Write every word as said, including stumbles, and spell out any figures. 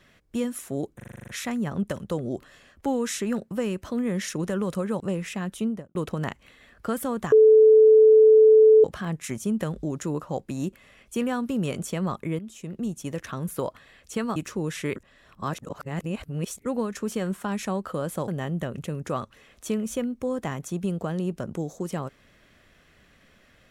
蝙蝠、山羊等动物，不食用未烹饪熟的骆驼肉、未杀菌的骆驼奶。咳嗽、打手帕、纸巾等捂住口鼻，尽量避免前往人群密集的场所，前往一处时，如果出现发烧、咳嗽、困难等症状，请先拨打疾病管理本部呼叫